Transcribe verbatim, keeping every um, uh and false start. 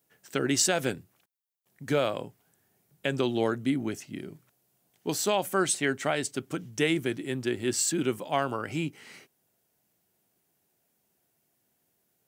thirty-seven, go, and the Lord be with you. Well, Saul first here tries to put David into his suit of armor. He